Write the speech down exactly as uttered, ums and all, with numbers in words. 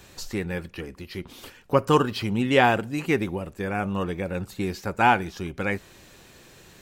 energetici, quattordici miliardi che riguarderanno le garanzie statali sui prezzi